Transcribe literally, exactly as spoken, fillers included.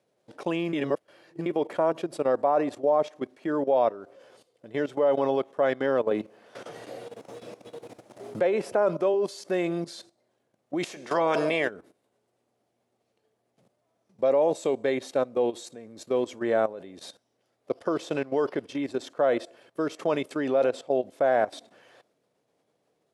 clean in an evil conscience and our bodies washed with pure water. And here's where I want to look primarily. Based on those things, we should draw near. But also based on those things, those realities. The person and work of Jesus Christ. Verse twenty-three, let us hold fast